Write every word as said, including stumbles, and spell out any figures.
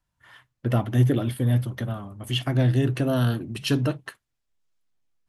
بتاع بداية الألفينات وكده، مفيش حاجة غير كده بتشدك؟